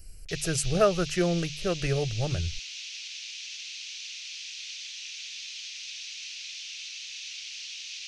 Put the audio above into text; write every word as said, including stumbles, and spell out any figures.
It's as well that you only killed the old woman.